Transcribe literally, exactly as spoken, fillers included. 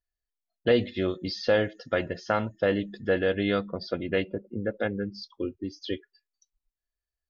Lakeview is served by the San Felipe Del Rio Consolidated Independent School District.